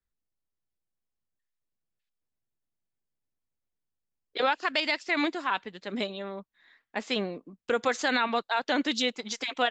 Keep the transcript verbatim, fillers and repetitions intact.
Eu acabei Dexter muito rápido também. Eu, assim, proporcional ao tanto de, de temporada.